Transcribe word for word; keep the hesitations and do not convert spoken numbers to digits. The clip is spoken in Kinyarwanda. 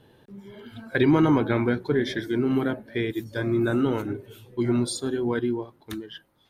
Harimo n'amagambo yakoreshejwe n'umuraperi Dany Nanone, uyu musore wari wakomeje.